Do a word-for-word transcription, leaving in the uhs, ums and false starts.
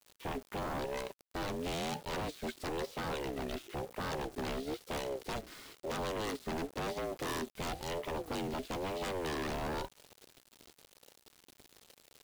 settore a me le sistemi solidi di supporto preesistente devono essere presentate anche in condizioni di gennaio.